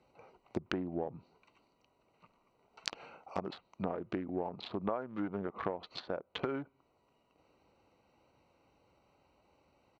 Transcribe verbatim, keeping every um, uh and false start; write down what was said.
the B one. And it's now B one. So now moving across to set two.